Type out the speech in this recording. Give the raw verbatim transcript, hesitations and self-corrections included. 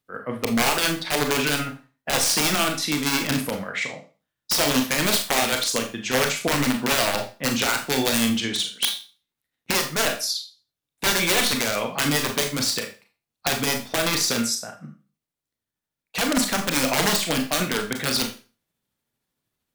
of the modern television as seen on T V infomercial, selling famous products like the George Foreman Grill and Jack LaLanne juicers. He admits, thirty years ago, I made a big mistake. I've made plenty since then. Kevin's company almost went under because of